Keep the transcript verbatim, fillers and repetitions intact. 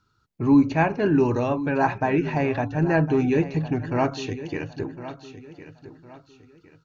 رویکرد لورا به رهبری حقیقتاً در دنیای تکنوکرات شکل گرفته بود.